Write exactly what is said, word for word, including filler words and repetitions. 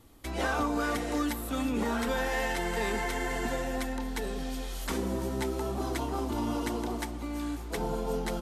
yawe usungulwe